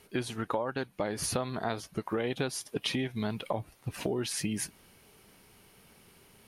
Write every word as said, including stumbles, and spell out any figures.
is regarded by some as the greatest achievement of the four seasons.